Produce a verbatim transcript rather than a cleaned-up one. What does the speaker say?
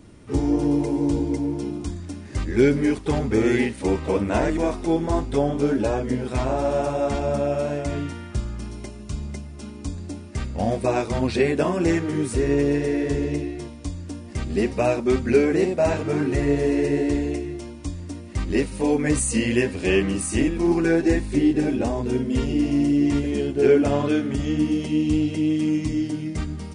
Le mur tombé, il faut qu'on aille voir comment tombe la muraille. On va ranger dans les musées les barbes bleues, les barbelés, les faux messies, les vrais missiles pour le défi de l'an deux mille, de l'an deux mille.